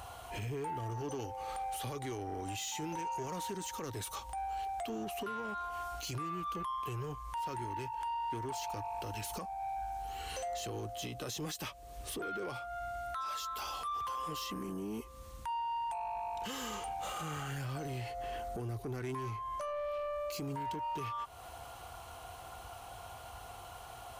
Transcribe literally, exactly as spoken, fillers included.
へえ、なるほど。作業を一瞬で終わらせる力ですか。と、それは君にとっての作業でよろしかったですか。承知いたしました。それでは明日お楽しみに。はあ、やはりお亡くなりに君にとって